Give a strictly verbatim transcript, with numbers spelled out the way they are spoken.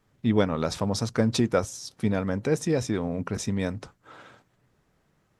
Y bueno, las famosas canchitas, finalmente sí ha sido un crecimiento.